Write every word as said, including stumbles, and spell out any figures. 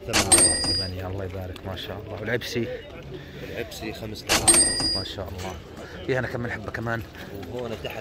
ثمانية. الله يبارك ما شاء الله. والعبسي؟ العبسي خمسة آلاف ما شاء الله. في هنا كم من حبة كمان؟ وهون تحت